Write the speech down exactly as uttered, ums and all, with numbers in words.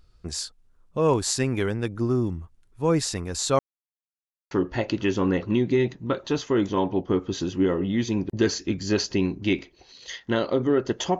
Oh, singer in the gloom, voicing a sorrow. For packages on that new gig, but just for example purposes, we are using this existing gig. Now over at the top